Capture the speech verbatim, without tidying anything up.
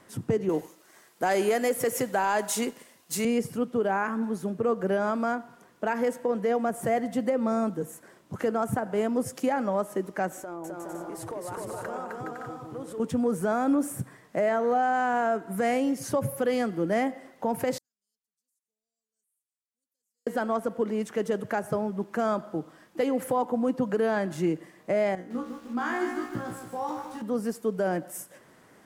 superior. Daí a necessidade de estruturarmos um programa para responder uma série de demandas, porque nós sabemos que a nossa educação escolar, nos últimos anos, ela vem sofrendo, né, com fechamento de escolas. A nossa política de educação do campo tem um foco muito grande, é, no, mais no transporte dos estudantes.